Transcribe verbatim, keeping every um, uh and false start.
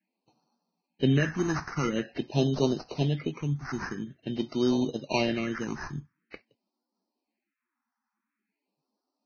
The nebula's colour depends on its chemical composition and degree of ionization.